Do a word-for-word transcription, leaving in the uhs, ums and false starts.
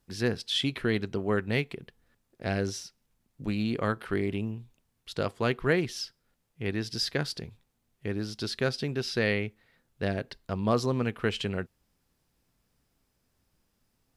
exist. She created the word naked, as we are creating stuff like race. It is disgusting. It is disgusting to say that a Muslim and a Christian are